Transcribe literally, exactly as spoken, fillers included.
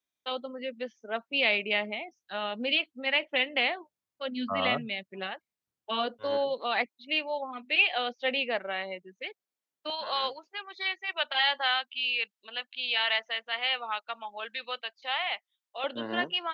तो तो मुझे बस रफ ही आइडिया है। अ, मेरी एक मेरा एक फ्रेंड है, वो हाँ। न्यूजीलैंड में है फिलहाल। और हम्म। तो एक्चुअली वो वहाँ पे स्टडी कर रहा है जैसे। तो अ, हम्म। उसने मुझे ऐसे बताया था कि मतलब कि यार ऐसा ऐसा है, वहाँ का माहौल भी बहुत अच्छा है। और दूसरा हम्म। कि वहाँ